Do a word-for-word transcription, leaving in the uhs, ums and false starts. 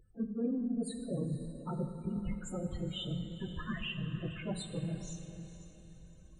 The bringing this forth out of deep exaltation, the passion, the trustfulness.